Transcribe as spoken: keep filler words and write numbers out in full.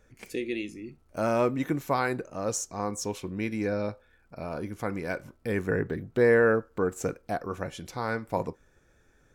Take it easy. Um, you can find us on social media. Uh, you can find me at A Very Big Bear. Bert said at Refreshing Time. Follow the